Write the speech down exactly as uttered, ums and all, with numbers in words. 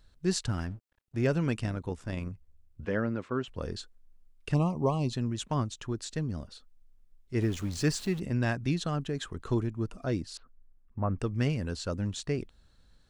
This time, the other mechanical thing, there in the first place, cannot rise in response to its stimulus. It is resisted in that these objects were coated with ice, month of May in a southern state.